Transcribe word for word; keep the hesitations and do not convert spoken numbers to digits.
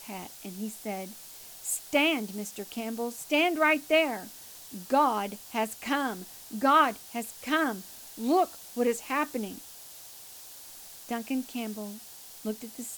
hat, and he said, "Stand, Mister Campbell, stand right there. God has come. God has come. Look what is happening." Duncan Campbell looked at the